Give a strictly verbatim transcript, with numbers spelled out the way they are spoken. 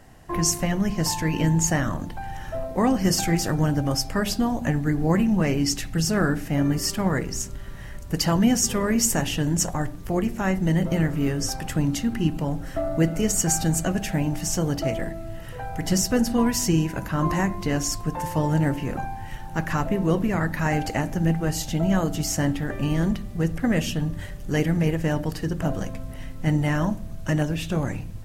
is Family History in Sound. Oral histories are one of the most personal and rewarding ways to preserve family stories. The Tell Me a Story sessions are forty-five minute interviews between two people with the assistance of a trained facilitator. Participants will receive a compact disc with the full interview. A copy will be archived at the Midwest Genealogy Center and, with permission, later made available to the public. And now, another story.